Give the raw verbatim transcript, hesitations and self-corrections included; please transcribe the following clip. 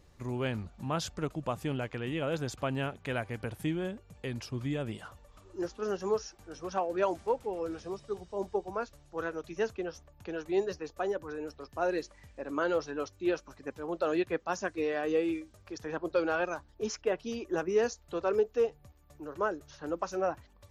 Rubén, más preocupación la que le llega desde España que la que percibe en su día a día. Nosotros nos hemos, nos hemos agobiado un poco, nos hemos preocupado un poco más por las noticias que nos, que nos vienen desde España, pues de nuestros padres, hermanos, de los tíos, pues que te preguntan, oye, ¿qué pasa? Que hay, hay, que estáis a punto de una guerra. Es que aquí la vida es totalmente normal, o sea, no pasa nada.